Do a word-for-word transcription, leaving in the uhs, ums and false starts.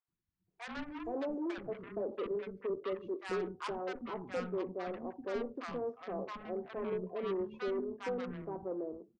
Analysts expect the indicator to aid down after breakdown of political talks and forming a new coalition government.